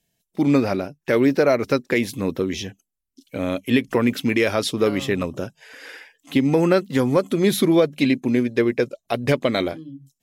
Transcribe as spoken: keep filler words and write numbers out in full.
पूर्ण झाला. त्यावेळी तर अर्थात काहीच नव्हतं विषय, इलेक्ट्रॉनिक्स मीडिया हा सुद्धा विषय नव्हता. किंबहुना जेव्हा तुम्ही सुरुवात केली पुणे विद्यापीठात अध्यापनाला,